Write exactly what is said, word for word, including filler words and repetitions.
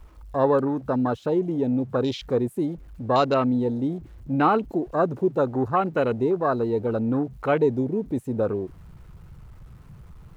ಅವರು ತಮ್ಮ ಶೈಲಿಯನ್ನು ಪರಿಷ್ಕರಿಸಿ, ಬಾದಾಮಿಯಲ್ಲಿ ನಾಲ್ಕು ಅದ್ಭುತ ಗುಹಾಂತರ ದೇವಾಲಯಗಳನ್ನು ಕಡೆದು ರೂಪಿಸಿದರು.